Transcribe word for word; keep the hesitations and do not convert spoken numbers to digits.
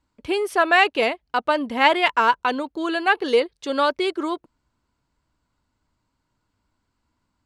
कठिन समयकेँ अपन धैर्य आ अनुकूलनक लेल चुनौतीक रूप।